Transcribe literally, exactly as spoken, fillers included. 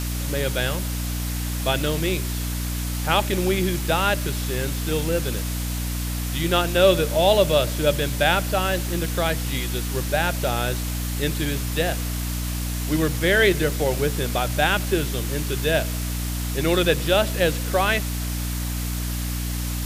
may abound? By no means. How can we who died to sin still live in it? Do you not know that all of us who have been baptized into Christ Jesus were baptized into his death? We were buried, therefore, with him by baptism into death, in order that just as Christ